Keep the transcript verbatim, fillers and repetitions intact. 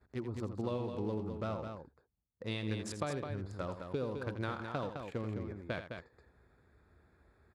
It was a blow below the belt, and in spite of himself, Phil could not help showing the effect.